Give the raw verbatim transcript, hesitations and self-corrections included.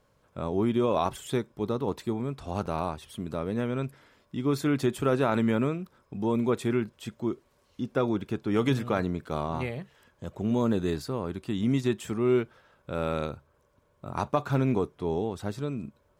오히려 압수수색보다도 어떻게 보면 더하다 싶습니다. 왜냐하면은 이것을 제출하지 않으면은 무언가 죄를 짓고 있다고 이렇게 또 여겨질 음. 거 아닙니까? 예. 공무원에 대해서 이렇게 임의 제출을 어, 압박하는 것도 사실은